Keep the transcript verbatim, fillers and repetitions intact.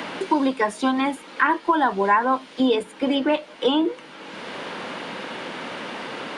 publicaciones ha colaborado y escribe en